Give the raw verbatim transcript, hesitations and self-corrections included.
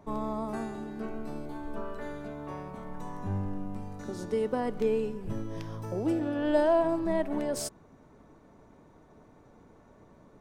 'Cause day by day we learn that we're